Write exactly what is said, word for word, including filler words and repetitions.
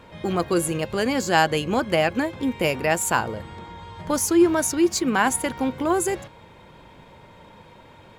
Uma cozinha planejada e moderna integra a sala. Possui uma suíte master com closet